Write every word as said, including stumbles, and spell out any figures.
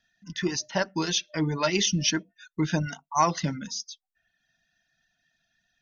to establish a relationship with an alchemist.